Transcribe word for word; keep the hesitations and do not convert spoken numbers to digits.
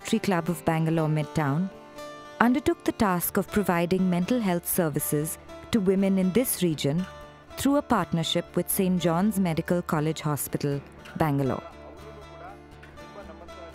Rotary Club of Bangalore Midtown, undertook the task of providing mental health services to women in this region through a partnership with Saint John's Medical College Hospital, Bangalore.